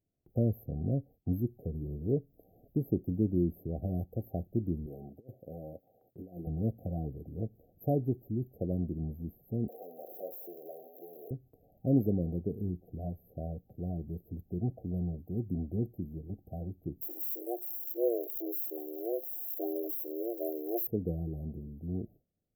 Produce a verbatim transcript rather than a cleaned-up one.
Daha sonra müzik kariyeri bir şekilde değişiyor. Hayata farklı bir yönde e, ilerlemeye karar veriyor. Sadece flüt çalan bir müzisyen olmaktan sıyrılan aynı zamanda da öyküler, şarkılar ve flütlerin kullanıldığı bin dört yüz yıllık tarih geçirisiyle ne flütlerini, öyküyü ve nasıl değerlendirildiği